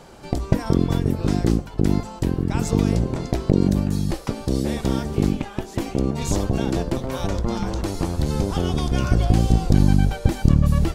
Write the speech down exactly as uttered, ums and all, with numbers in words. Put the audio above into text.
É a mãe black. Casou, hein? Tem maquiagem e só pra retocar o baixo. Alô, gago!